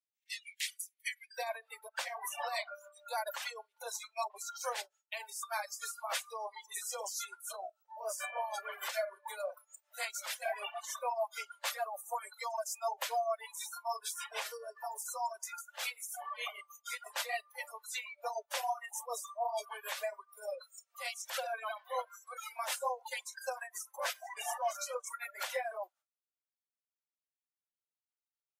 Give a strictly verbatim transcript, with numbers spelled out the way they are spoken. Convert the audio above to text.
Not a nigga parents lack. You gotta feel me cause you know it's true. And it's not just my story, it's your shit too. What's wrong with America? Can't you tell it we starving? Ghetto front yards, no gardens. It's murders in the hood, no sergeants. Innocent men get the death penalty, no pardons. What's wrong with America? Can't you tell it I'm broke? Look at my soul, can't you tell it it's broke? It's lost children in the ghetto.